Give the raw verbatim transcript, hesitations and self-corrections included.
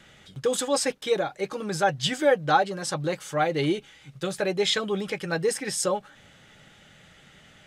Então se você queira economizar de verdade nessa Black Friday aí, então eu estarei deixando o link aqui na descrição.